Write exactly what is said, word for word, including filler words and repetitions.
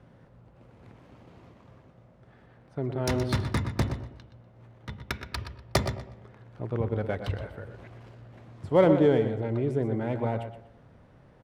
Sometimes a little bit of extra effort. So what I'm doing is I'm using the mag latch